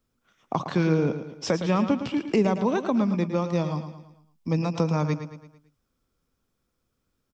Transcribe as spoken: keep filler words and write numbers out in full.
Alors que ça devient un peu plus élaboré quand même, les burgers, hein. Maintenant, t'en as avec